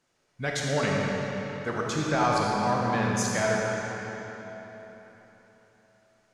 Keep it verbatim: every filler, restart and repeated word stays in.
Next morning, there were two thousand armed men scattered